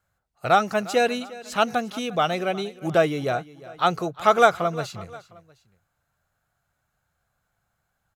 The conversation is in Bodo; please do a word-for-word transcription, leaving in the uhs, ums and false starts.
रांखान्थियारि सानथांखि बानायग्रानि उदायैआ आंखौ फाग्ला खालामगासिनो!